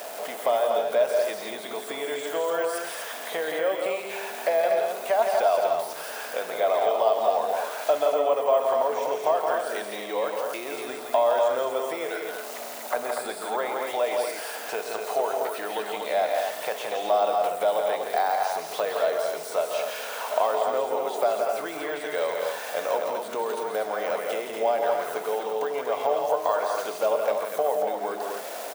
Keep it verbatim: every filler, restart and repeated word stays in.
You find the best in musical theater scores, karaoke, and cast albums. And they got a whole lot more. Another one of our promotional partners in New York is the Ars Nova Theater. And this is a great place to support if you're looking at catching a lot of developing acts and playwrights and such. Ars Nova was founded three years ago and opened its doors in memory of Gabe Weiner with the goal of bringing a home for artists to develop and perform new works